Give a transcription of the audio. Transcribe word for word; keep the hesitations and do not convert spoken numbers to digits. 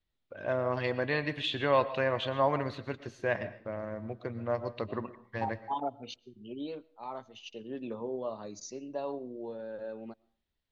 آه، هي مدينة دي في الشرير الطيب، عشان أنا عمري ما سافرت الساحل، فممكن آخد تجربة جديدة هناك. اعرف الشرير اعرف الشرير اللي هو هيسندا و... ومارينا.